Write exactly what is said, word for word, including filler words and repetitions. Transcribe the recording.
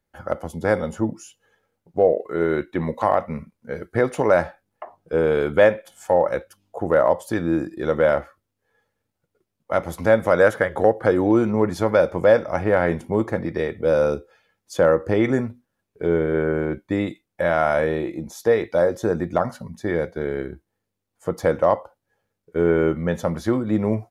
repræsentanternes hus, hvor øh, demokraten øh, Peltola øh, vandt for at kunne være opstillet eller være repræsentant for Alaska en kort periode. Nu har de så været på valg, og her har hendes modkandidat været Sarah Palin. Øh, det er en stat, der altid er lidt langsom til at øh, få talt op, øh, men som det ser ud lige nu,